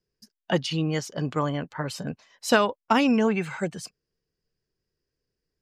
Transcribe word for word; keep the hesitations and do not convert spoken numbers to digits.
a genius and brilliant person. So I know you've heard this